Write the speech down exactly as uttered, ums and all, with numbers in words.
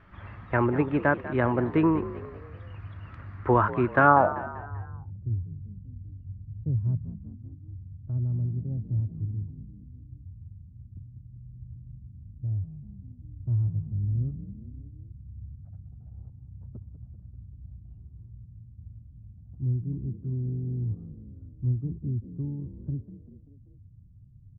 Yang penting kita, yang penting buah kita sehat, tanaman kita yang sehat dulu. Nah, sahabat channel, mungkin itu mungkin itu trik